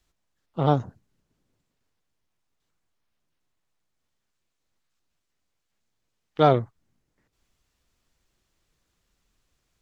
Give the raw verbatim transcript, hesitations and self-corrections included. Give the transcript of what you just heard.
Ajá. Claro.